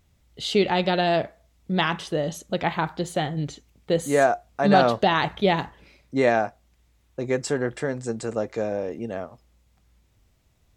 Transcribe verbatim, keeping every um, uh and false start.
shoot, I gotta match this. Like, I have to send this yeah, I much know. back. Yeah. Yeah. Like, it sort of turns into like a, you know,